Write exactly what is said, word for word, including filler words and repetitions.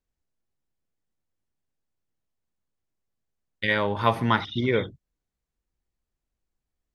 É o Ralph Macchio.